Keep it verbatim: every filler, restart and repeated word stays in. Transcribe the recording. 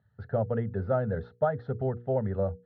This company designed their spike support formula